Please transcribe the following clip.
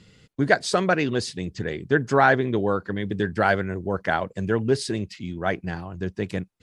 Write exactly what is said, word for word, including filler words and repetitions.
we've got somebody listening today. They're driving to work, or maybe they're driving to work out, and they're listening to you right now. And they're thinking,